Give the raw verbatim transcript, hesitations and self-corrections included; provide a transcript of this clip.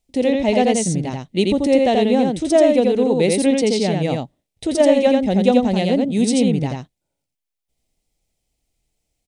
를 발간했습니다. 리포트에 따르면 투자 의견으로 매수를 제시하며 투자 의견 변경 방향은 유지입니다.